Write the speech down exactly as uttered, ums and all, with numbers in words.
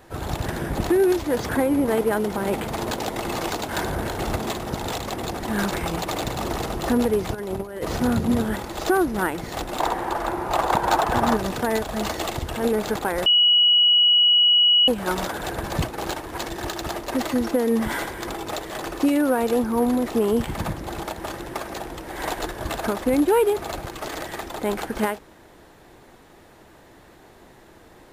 This crazy lady on the bike. Okay. Somebody's burning wood. It smells nice. It smells nice. Oh, the fireplace. I miss the fire. Anyhow, this has been you riding home with me. Hope you enjoyed it. Thanks for tagging.